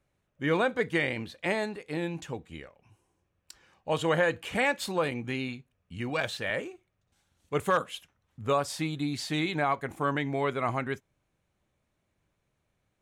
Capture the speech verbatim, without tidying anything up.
The Olympic Games end in Tokyo. Also ahead, canceling the U S A. But first, the C D C now confirming more than one hundred